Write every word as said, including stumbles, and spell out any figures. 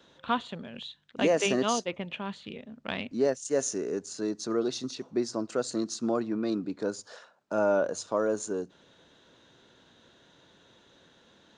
customers. Like Yes, they and know it's they can trust you, right? yes, yes, it's it's a relationship based on trust, and it's more humane because uh, as far as uh,